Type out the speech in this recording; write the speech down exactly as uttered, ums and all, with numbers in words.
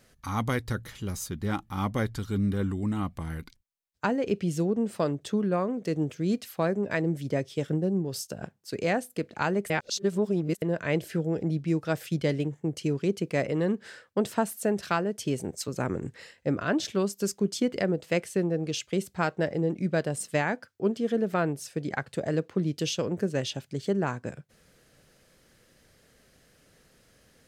Arbeiterklasse, der Arbeiterin, der Lohnarbeit. Alle Episoden von Too Long Didn't Read folgen einem wiederkehrenden Muster. Zuerst gibt Alex Schlivory eine Einführung in die Biografie der linken TheoretikerInnen und fasst zentrale Thesen zusammen. Im Anschluss diskutiert er mit wechselnden GesprächspartnerInnen über das Werk und die Relevanz für die aktuelle politische und gesellschaftliche Lage.